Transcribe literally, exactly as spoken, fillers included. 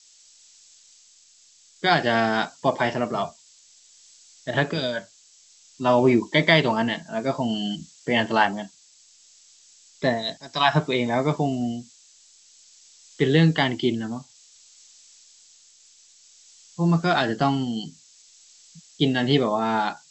ก็อาจจะปลอดภัยสำหรับเราแต่ถ้าเกิดเราอยู่ใกล้ๆตรงนั้นเนี่ยเราก็คงเป็นอันตรายเหมือนกันแต่อันตรายสำหรับตัวเองแล้วก็คงเป็นเรื่องการกินนะมั้งเพราะมันก็อาจจะต้องกินอันที่แบบว่า